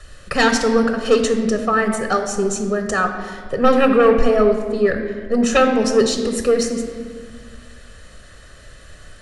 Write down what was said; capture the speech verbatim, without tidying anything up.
cast a look of hatred and defiance at Elsie as he went out, that made her grow pale with fear, then tremble so that she could scarcely